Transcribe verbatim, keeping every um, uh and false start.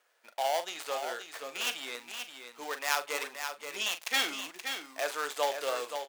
all these other all these comedians, comedians who are now getting, now getting Me Too'd as a result of